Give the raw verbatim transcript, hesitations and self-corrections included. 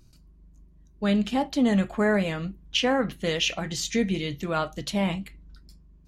When kept in an aquarium, cherubfish are distributed throughout the tank.